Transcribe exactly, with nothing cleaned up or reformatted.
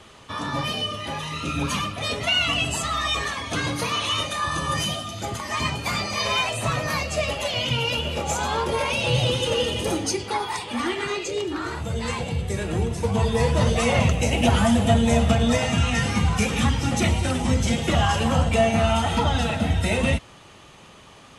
तेरा रूप बल्ले बल्ले, तेरे गाल बल्ले बल्ले, देखा तुझे तो मुझे प्यार हो गया।